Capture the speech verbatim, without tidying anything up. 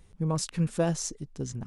We must confess it does not.